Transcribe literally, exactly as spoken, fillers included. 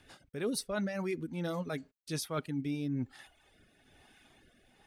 But it was fun, man. We, you know, like just fucking being